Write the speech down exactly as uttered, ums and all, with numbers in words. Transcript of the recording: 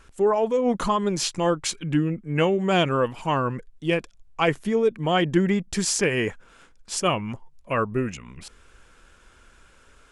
For although common snarks do no manner of harm, yet I feel it my duty to say, some are boojums.